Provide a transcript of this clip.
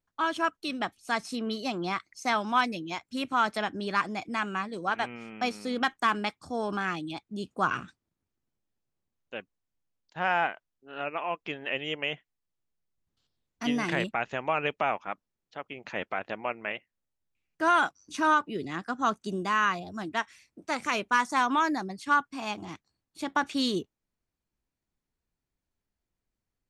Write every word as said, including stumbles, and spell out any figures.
อ้อชอบกินแบบซาชิมิอย่างเงี้ยแซลมอนอย่างเงี้ยพี่พอจะแบบมีร้านแนะนำไหมหรือว่าอืแบบไปซื้อแบบมตามแมคโครมาอย่างเงี้ยดีกว่าแต่ถ้าเราต้องเอากินไอ้นี่ไหมกินอันไหนไข่ปลาแซลมอนหรือเปล่าครับชอบกินไข่ปลาแซลมอนไหมก็ชอบอยู่นะก็พอกินได้อะเหมือนก็แต่ไข่ปลาแซลมอนอ่ะมันชอบแพงอ่ะใช่ปะพี่